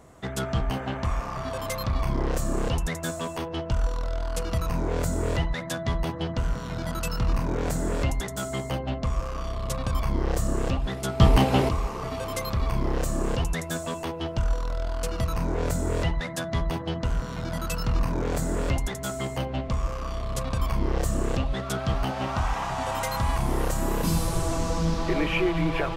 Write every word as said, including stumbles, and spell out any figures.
Initiating jump.